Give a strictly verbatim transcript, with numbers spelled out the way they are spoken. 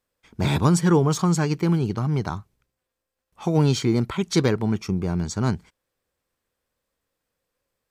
매번 새로움을 선사하기 때문이기도 합니다. 허공이 실린 팔 집 앨범을 준비하면서는